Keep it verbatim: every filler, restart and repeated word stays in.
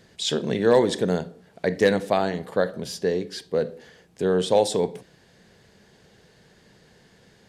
Certainly you're always going to identify and correct mistakes, but there's also a